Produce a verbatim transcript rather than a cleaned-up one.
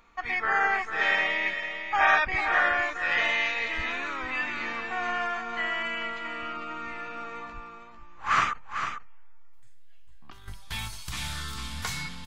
Happy birthday, happy birthday to you.